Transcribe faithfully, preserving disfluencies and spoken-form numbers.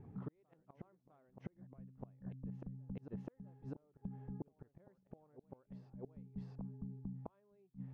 create an alarm siren triggered by the player. The third episode will prepare spawners for A I waves.